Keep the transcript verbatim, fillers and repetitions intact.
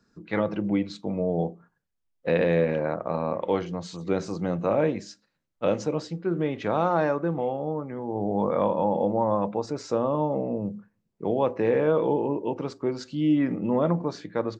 que eram atribuídos como é, a, hoje nossas doenças mentais, antes eram simplesmente, ah, é o demônio, é uma possessão, ou até outras coisas que não eram classificadas